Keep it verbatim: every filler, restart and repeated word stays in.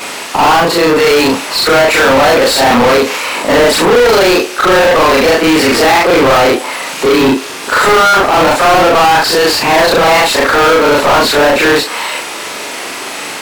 onto the stretcher and leg assembly, and it's really critical to get these exactly right. The curve on the front of the boxes has to match the curve of the front stretchers.